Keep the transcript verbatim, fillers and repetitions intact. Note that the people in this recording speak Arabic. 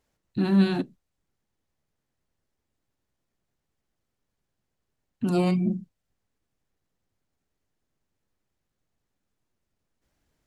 امم. ياه.